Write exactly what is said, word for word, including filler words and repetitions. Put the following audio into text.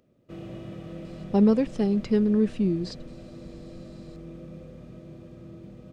My mother thanked him and refused.